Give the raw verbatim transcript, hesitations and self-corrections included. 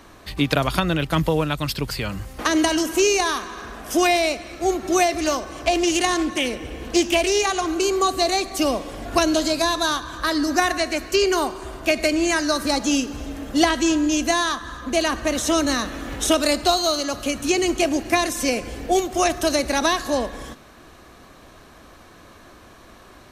y trabajando en el campo o en la construcción. Andalucía fue un pueblo emigrante y quería los mismos derechos cuando llegaba al lugar de destino que tenían los de allí. La dignidad de las personas, sobre todo de los que tienen que buscarse un puesto de trabajo